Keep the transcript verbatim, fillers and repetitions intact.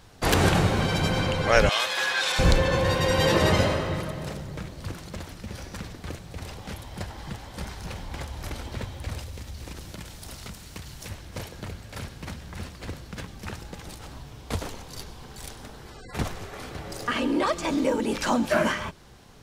Right on. I'm not a lowly compromise.